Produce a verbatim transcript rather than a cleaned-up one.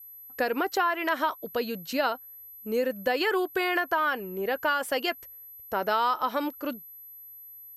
कर्मचारिणः उपयुज्य निर्दयरूपेण तान् निरकासयत् तदा अहं क्रुद्धः।